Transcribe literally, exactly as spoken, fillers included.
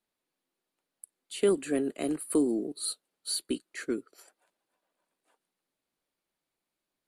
Children and fools speak truth.